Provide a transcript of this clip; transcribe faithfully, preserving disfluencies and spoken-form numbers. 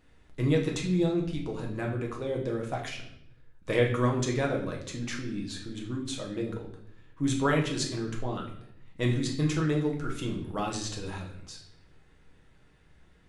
And yet the two young people had never declared their affection. They had grown together like two trees whose roots are mingled, whose branches intertwined, and whose intermingled perfume rises to the heavens.